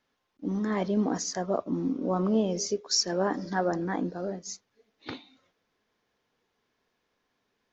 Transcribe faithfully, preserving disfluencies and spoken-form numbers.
umwarimu asaba uwamwezi gusaba ntabana imbabazi